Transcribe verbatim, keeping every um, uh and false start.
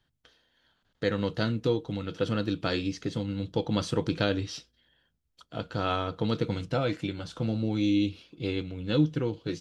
pero no tanto como en otras zonas del país que son un poco más tropicales. Acá, como te comentaba, el clima es como muy, eh, muy neutro, es